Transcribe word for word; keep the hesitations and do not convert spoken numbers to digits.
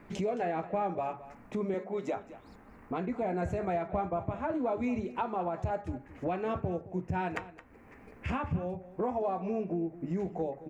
kiona ya kwamba tumekuja. Maandiko yanasema ya kwamba pahali wawili ama watatu wanapokutana, hapo Roho wa Mungu yuko.